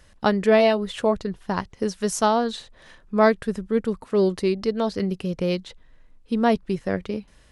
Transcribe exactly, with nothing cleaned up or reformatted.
Andrea was short and fat. His visage, marked with brutal cruelty, did not indicate age. He might be thirty.